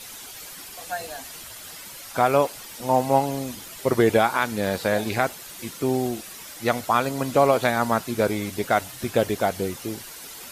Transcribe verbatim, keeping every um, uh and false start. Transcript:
Kalau ngomong perbedaan ya, saya lihat itu yang paling mencolok saya amati dari dekade, tiga dekade itu